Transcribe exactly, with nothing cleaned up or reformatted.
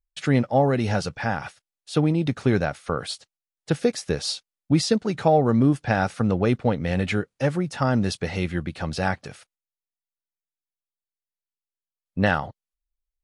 pedestrian already has a path, so we need to clear that first. To fix this, we simply call remove path from the waypoint manager every time this behavior becomes active. Now,